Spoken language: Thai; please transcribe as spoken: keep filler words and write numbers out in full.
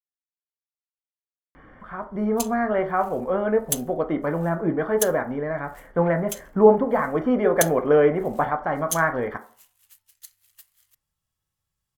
ครับดีมากๆเลยครับผมเออเนี่ยผมปกติไปโรงแรมอื่นไม่ค่อยเจอแบบนี้เลยนะครับโรงแรมเนี่ยรวมทุกอย่างไว้ที่เดียวกันหมดเลยนี่ผมประทับใจมากๆเลยครับ